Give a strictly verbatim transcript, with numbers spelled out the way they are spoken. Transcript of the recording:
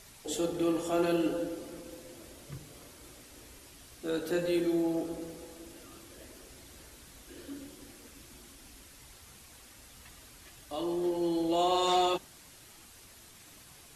سد الخلل اعتدلوا الله